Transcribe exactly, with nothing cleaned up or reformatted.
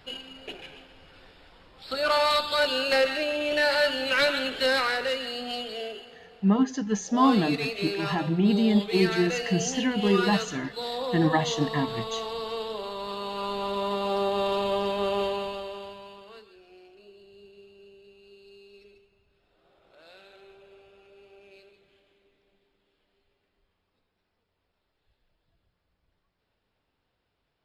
Most of the small number people have median ages considerably lesser than Russian average.